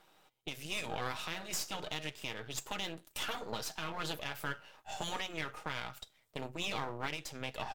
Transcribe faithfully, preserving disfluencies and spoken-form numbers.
If you are a highly skilled educator who's put in countless hours of effort honing your craft, then we are ready to make a